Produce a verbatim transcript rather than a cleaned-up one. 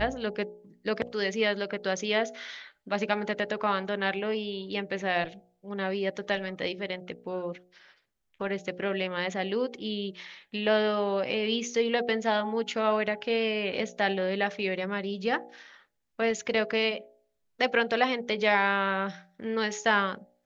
lo que, lo que tú decías, lo que tú hacías, básicamente te tocó abandonarlo y, y empezar una vida totalmente diferente por, por este problema de salud. Y lo he visto y lo he pensado mucho ahora que está lo de la fiebre amarilla, pues creo que de pronto la gente ya no está